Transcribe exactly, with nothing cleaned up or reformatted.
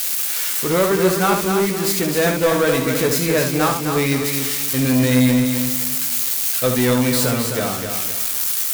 But whoever does not believe is condemned already, because he has not believed in the name of the only Son of God.